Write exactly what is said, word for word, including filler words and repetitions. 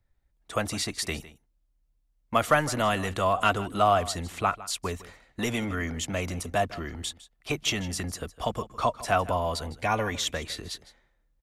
twenty sixteen. My friends and I lived our adult lives in flats with living rooms made into bedrooms, kitchens into pop-up cocktail bars and gallery spaces.